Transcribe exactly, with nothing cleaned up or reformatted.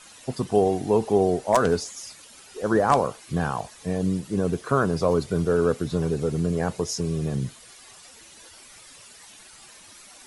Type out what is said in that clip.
multiple local artists every hour now. And, you know, the Current has always been very representative of the Minneapolis scene, and